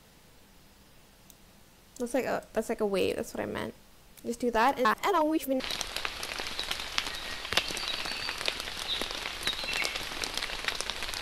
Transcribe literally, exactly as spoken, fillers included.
That's like a that's like a wave. That's what I meant. Just do that, and and I'll wish me.